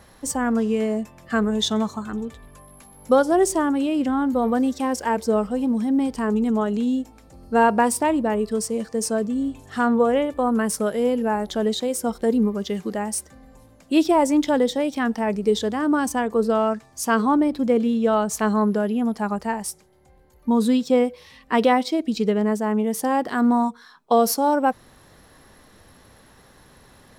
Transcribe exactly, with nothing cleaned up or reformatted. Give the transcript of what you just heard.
سرمایه همراه شما خواهم بود. بازار سرمایه ایران به عنوان یکی از ابزارهای مهم تامین مالی و بستری برای توسعه اقتصادی همواره با مسائل و چالش‌های ساختاری مواجه بوده است. یکی از این چالش‌های کمتر دیده شده اما اثرگذار سهام توده‌ای یا سهامداری متقاطع است. موضوعی که اگرچه پیچیده به نظر می‌رسد اما آثار و